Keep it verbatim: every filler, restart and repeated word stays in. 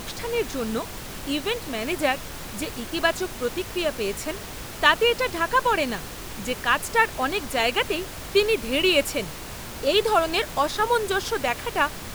অনুষ্ঠানের জন্য event manager যে ইতিবাচক প্রতিক্রিয়া পেয়েছেন তাতে এটা ঢাকা পড়ে না যে কাজটার অনেক জায়গাতেই তিনি ধেড়িয়েছেন। এই ধরনের অসামঞ্জস্য দেখাটা